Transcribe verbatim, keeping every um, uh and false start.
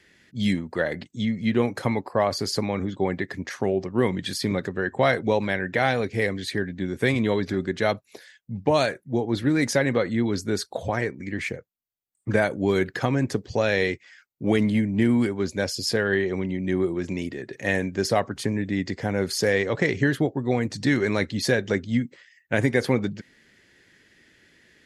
you, Greg. You you don't come across as someone who's going to control the room. You just seem like a very quiet, well-mannered guy. Like, hey, I'm just here to do the thing, and you always do a good job. But what was really exciting about you was this quiet leadership that would come into play when you knew it was necessary and when you knew it was needed. And this opportunity to kind of say, okay, here's what we're going to do. And like you said, like you, and I think that's one of the